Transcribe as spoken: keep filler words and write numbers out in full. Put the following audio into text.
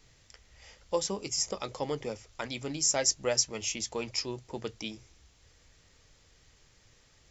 Also, it is not uncommon to have unevenly sized breasts when she is going through puberty.